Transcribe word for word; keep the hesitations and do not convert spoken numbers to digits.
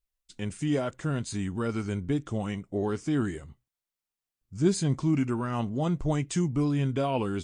in fiat currency rather than Bitcoin or Ethereum. This included around one point two billion dollars